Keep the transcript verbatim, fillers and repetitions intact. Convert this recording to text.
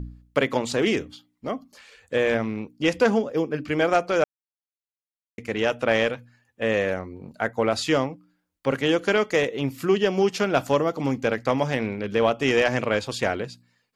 preconcebidos, ¿no? Eh, y esto es un, un, el primer dato de que quería traer eh, a colación, porque yo creo que influye mucho en la forma como interactuamos en el debate de ideas en redes sociales,